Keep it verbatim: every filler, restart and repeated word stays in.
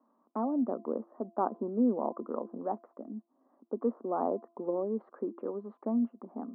Alan Douglas had thought he knew all the girls in Rexton, but this lithe, glorious creature was a stranger to him.